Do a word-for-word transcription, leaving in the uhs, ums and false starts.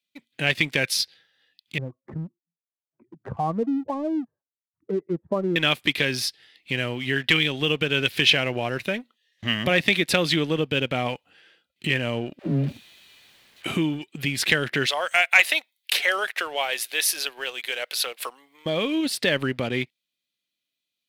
And I think that's, you know, comedy-wise, it, it's funny enough because, you know, you're doing a little bit of the fish out of water thing, hmm. but I think it tells you a little bit about, you know, who these characters are. I, I think character-wise, this is a really good episode for most everybody.